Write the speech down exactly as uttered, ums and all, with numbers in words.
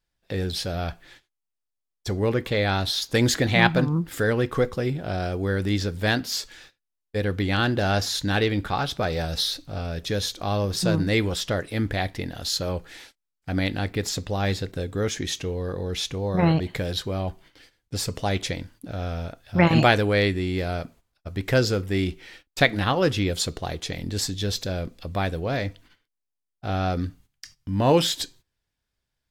is uh, it's a world of chaos. Things can happen mm-hmm. fairly quickly uh, where these events that are beyond us, not even caused by us, uh, just all of a sudden mm-hmm. they will start impacting us. So I might not get supplies at the grocery store or store right. because, well, the supply chain. Uh, right. uh, and by the way, the uh, because of the technology of supply chain, this is just a, a by the way, um, most